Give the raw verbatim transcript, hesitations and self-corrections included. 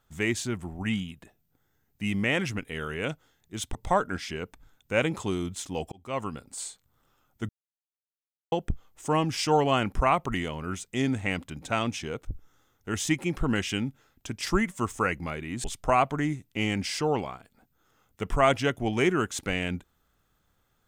Vassive Reed. The management area is a partnership that includes local governments. The help from shoreline property owners in Hampton Township. They're seeking permission to treat for Phragmites property and shoreline. The project will later expand